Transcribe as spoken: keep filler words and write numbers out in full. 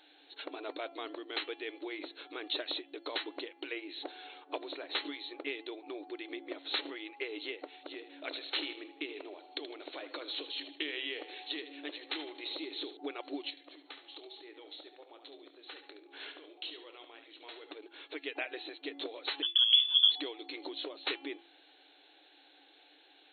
Man, a bad man, remember them ways. Man, chat shit, the gun would get blazed. I was like freezing air, don't know, but they make me have a spray in air, yeah, yeah. I just came in air, no, I don't wanna fight gunshots, you air, yeah, yeah. And you know this, yeah, so when I brought you to don't say, don't step on my toe in the second. Don't care, and I might use my weapon. Forget that, let's just get to hot step. This girl looking good, so I step in.